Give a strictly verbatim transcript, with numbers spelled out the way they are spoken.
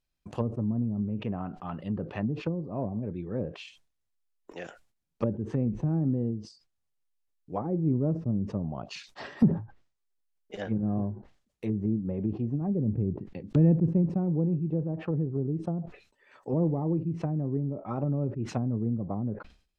plus the money I'm making on, on independent shows, oh, I'm gonna be rich. Yeah. But at the same time is, why is he wrestling so much? Yeah. You know, is he, maybe he's not getting paid. But at the same time, wouldn't he just ask for his release on? Or why would he sign a Ring? I don't know if he signed a Ring of Honor